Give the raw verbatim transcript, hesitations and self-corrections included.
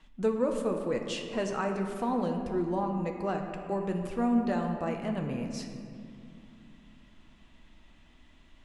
the roof of which has either fallen through long neglect or been thrown down by enemies.